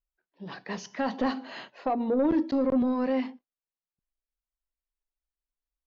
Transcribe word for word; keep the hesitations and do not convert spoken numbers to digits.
La cascata fa molto rumore.